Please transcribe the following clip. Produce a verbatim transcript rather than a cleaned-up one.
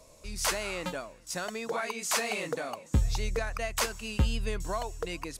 You saying though? Tell me why you saying though? She got that cookie, even broke niggas